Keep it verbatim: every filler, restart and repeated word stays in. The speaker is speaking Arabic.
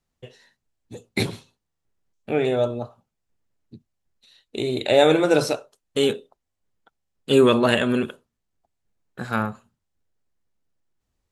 اي والله. اي ايام المدرسة. اي. اي والله ايام الم... ها.